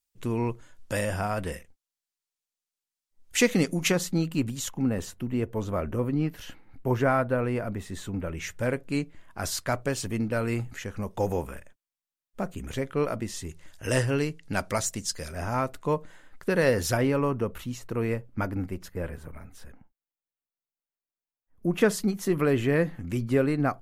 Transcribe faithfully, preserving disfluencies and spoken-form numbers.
titul P H D. Všechny účastníky výzkumné studie pozval dovnitř, požádali, aby si sundali šperky a z kapes vyndali všechno kovové. Pak jim řekl, aby si lehli na plastické lehátko, které zajelo do přístroje magnetické rezonance. Účastníci v leže viděli na